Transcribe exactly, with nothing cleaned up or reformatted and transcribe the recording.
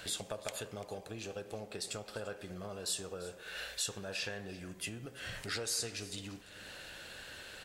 ne sont pas parfaitement compris. Je réponds aux questions très rapidement là sur, euh, sur ma chaîne YouTube. Je sais que je dis YouTube.